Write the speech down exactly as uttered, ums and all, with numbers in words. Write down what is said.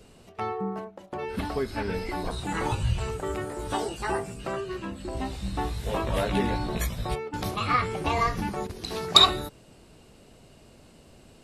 会拍人是吗？拍你挑我。我我来这个。来啊，准备了。